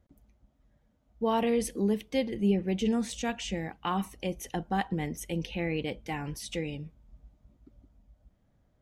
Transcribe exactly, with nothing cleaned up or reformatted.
Waters lifted the original structure off its abutments and carried it downstream.